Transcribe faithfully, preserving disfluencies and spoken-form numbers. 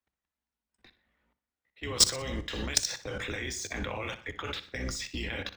He was going to miss the place and all the good things he had.